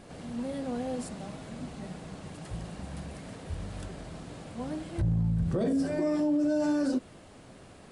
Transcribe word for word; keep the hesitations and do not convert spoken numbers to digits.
Praise the Lord with us.